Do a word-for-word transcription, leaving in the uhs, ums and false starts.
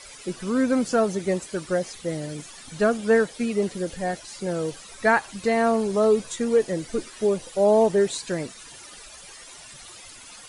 They threw themselves against their breastbands, dug their feet into the packed snow, got down low to it, and put forth all their strength.